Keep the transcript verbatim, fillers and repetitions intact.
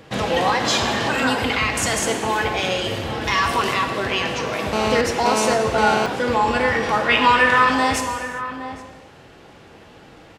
The watch, and you can access it on a app on Apple or Android. There's also a thermometer and heart rate monitor on this.